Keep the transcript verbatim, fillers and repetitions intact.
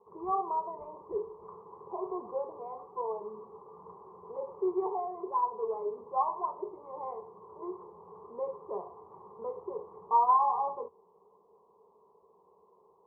Feel Mother Nature. Take a good handful and make sure your hair is out of the way. You don't want this in your hair. Just mix it. Mix it all over.